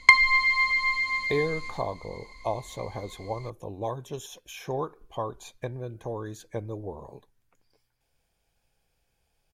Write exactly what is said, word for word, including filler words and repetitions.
Air Cargo also has one of the largest short parts inventories in the world.